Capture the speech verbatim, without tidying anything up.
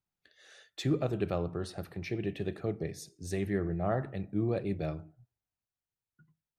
Two other developers have contributed to the codebase: Xavier Renard and Uwe Ebel.